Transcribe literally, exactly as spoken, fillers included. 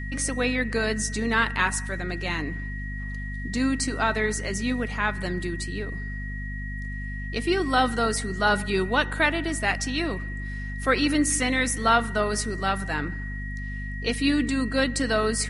takes away your goods, do not ask for them again. Do to others as you would have them do to you. If you love those who love you, what credit is that to you? For even sinners love those who love them. If you do good to those who